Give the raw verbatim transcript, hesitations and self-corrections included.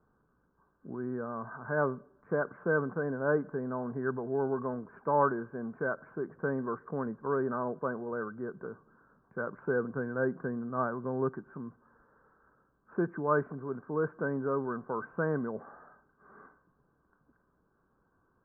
We uh, have chapter seventeen and eighteen on here, but where we're going to start is in chapter sixteen, verse twenty-three, and I don't think we'll ever get to chapter seventeen and eighteen tonight. We're going to look at some situations with the Philistines over in First Samuel.